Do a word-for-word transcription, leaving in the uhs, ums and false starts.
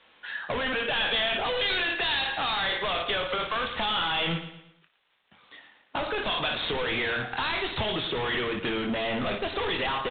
I'll leave it at that, man. I'll leave it at that. All right, look, you know, for the first time, I was going to talk about the story here. I just told the story to a dude, man. Like, the story's out there.